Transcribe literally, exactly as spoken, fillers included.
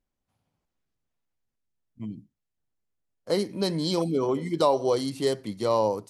嗯，哎，那你有没有遇到过一些比较